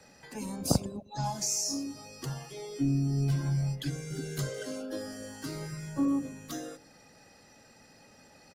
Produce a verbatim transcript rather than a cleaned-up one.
And to us,